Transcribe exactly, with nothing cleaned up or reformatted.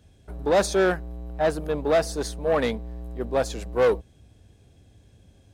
Blesser hasn't been blessed this morning, your blesser's broke.